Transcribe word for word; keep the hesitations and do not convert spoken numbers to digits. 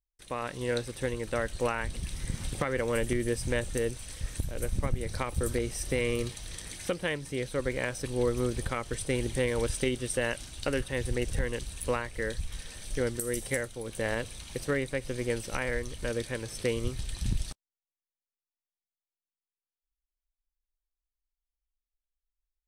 spot. You notice it's turning a dark black. You probably don't want to do this method. Uh, that's probably a copper-based stain. Sometimes the ascorbic acid will remove the copper stain depending on what stage it's at. Other times it may turn it blacker. You want to be very careful with that. It's very effective against iron and other kind of staining.